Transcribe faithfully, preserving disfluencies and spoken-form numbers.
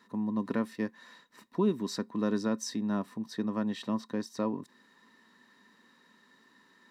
taką monografię wpływu sekularyzacji na funkcjonowanie Śląska jest cały